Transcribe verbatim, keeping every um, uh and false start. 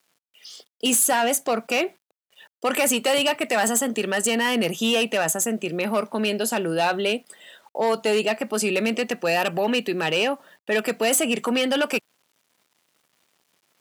¿Y sabes por qué? Porque así te diga que te vas a sentir más llena de energía y te vas a sentir mejor comiendo saludable, o te diga que posiblemente te puede dar vómito y mareo, pero que puedes seguir comiendo lo que